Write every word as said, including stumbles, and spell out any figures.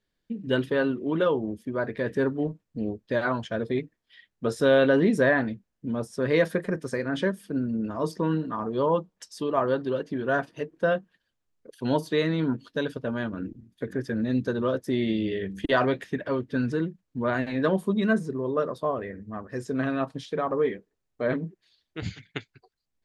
ده الفئة الأولى، وفي بعد كده تربو وبتاع ومش عارف إيه. بس آه، لذيذة يعني. بس هي فكرة التسعير، أنا شايف إن أصلا عربيات سوق العربيات دلوقتي بيراعي في حتة في مصر يعني مختلفة تماما. فكرة إن أنت دلوقتي في عربيات كتير قوي بتنزل، يعني ده المفروض ينزل والله الأسعار، يعني ما بحس إن إحنا نعرف نشتري عربية. فاهم؟